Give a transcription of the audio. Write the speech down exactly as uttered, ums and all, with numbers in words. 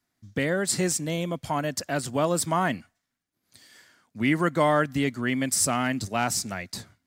bears his name upon it as well as mine. We regard the agreement signed last night